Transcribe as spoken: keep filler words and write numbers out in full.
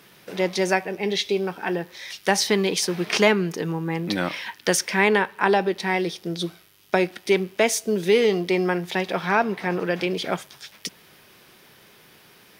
Der, der sagt, am Ende stehen noch alle. Das finde ich so beklemmend im Moment, ja. dass keiner aller Beteiligten so bei dem besten Willen, den man vielleicht auch haben kann oder den ich auch